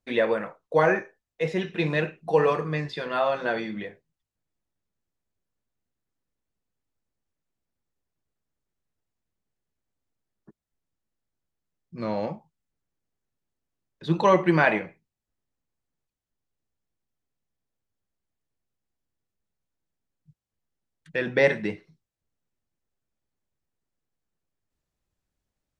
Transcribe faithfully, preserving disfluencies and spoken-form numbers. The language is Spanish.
Biblia. Bueno, ¿cuál es el primer color mencionado en la Biblia? No, es un color primario. El verde.